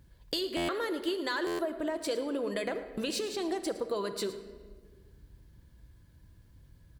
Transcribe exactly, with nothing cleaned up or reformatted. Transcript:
ఈ గ్రామానికి నాలుగు వైపులా చెరువులు ఉండడం విశేషంగా చెప్పుకోవచ్చు.